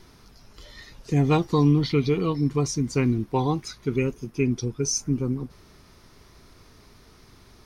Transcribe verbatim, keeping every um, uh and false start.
Der Wärter nuschelte irgendwas in seinen Bart, gewährte den Touristen dann aber